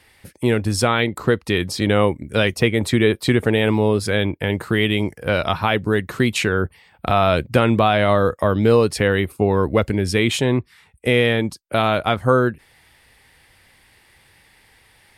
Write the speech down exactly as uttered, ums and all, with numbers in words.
you know, design cryptids, you know, like taking two di- two different animals and and creating a, a hybrid creature uh, done by our, our military for weaponization. And uh, I've heard